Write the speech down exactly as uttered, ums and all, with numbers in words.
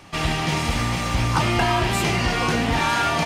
about you now.